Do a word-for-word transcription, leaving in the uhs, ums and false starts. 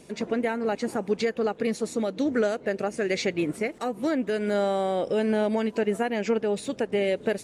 Începând de anul acesta, bugetul a prins o sumă dublă pentru astfel de ședințe, având în, în monitorizare în jur de o sută de persoane